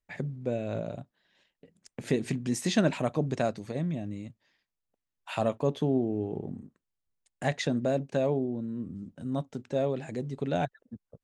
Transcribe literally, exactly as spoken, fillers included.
باحب في في البلايستيشن الحركات بتاعته فاهم، يعني حركاته أكشن بقى بتاعه والن النَط بتاعه والحاجات دي كلّها عجبتني بصراحة.